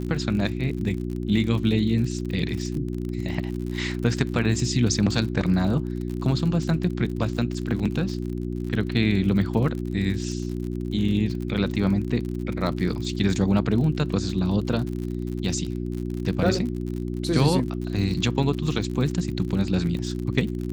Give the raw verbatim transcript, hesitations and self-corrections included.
personaje de League of Legends eres? Entonces, ¿te parece si lo hacemos alternado? Como son bastante pre- bastantes preguntas, creo que lo mejor es ir relativamente rápido. Si quieres yo hago una pregunta, tú haces la otra y así. ¿Te parece? Sí, yo, sí, sí. Eh, yo pongo tus respuestas y tú pones las mías, ¿ok?